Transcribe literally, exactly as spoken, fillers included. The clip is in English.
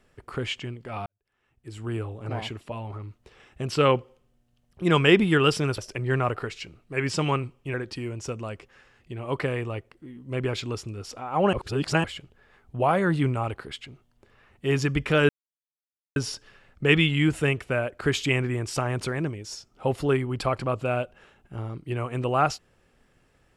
the Christian God is real and wow. I should follow him. And so, you know, maybe you're listening to this and you're not a Christian. Maybe someone, you know, did it to you and said like, you know, okay, like maybe I should listen to this. I, I want to know, Christian. Why are you not a Christian? Is it because maybe you think that Christianity and science are enemies? Hopefully we talked about that, um, you know, in the last